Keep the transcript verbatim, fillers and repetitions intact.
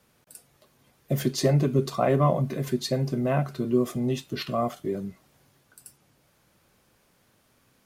Effiziente Betreiber und effiziente Märkte dürfen nicht bestraft werden.